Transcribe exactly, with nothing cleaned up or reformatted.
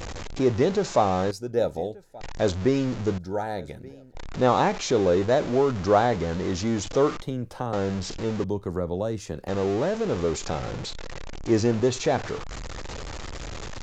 He identifies the devil as being the dragon. Now actually that word dragon is used thirteen times in the book of Revelation, and eleven of those times is in this chapter.